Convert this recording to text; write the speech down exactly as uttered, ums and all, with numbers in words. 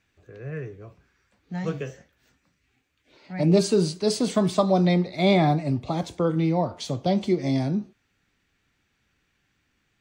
There you go. Nice. Look at. Right. And this is this is from someone named Anne in Plattsburgh, New York. So thank you, Anne.